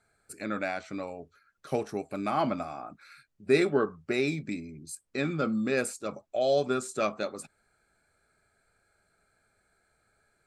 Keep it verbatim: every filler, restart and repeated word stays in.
international cultural phenomenon. They were babies in the midst of all this stuff that was